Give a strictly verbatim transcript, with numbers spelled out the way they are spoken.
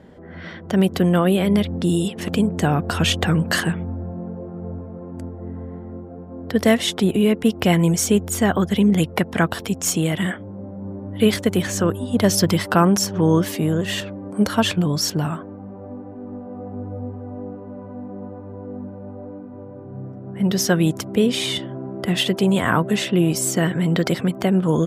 damit du neue Energie für deinen Tag kannst tanken. Du darfst die Übung gerne im Sitzen oder im Liegen praktizieren. Richte dich so ein, dass du dich ganz wohl fühlst und kannst loslassen. Wenn du so weit bist, darfst du deine Augen schliessen, wenn du dich mit dem wohl